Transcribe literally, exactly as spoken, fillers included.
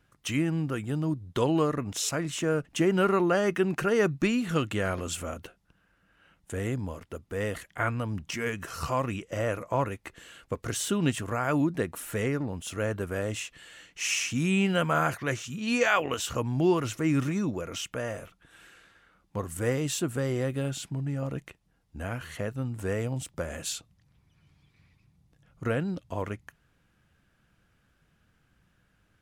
Jean the you know duller and sailsha, Jane er a leg and cray a beehug yalas vad. Ve mor de bech annam jug chorry er oric, va personage raud eg veel ons redde wesh, sheen amach les jowles gemoors ve ruw er a spare. Maar wees ve egas, money oric, nach heden ve ons bes. Ren oric.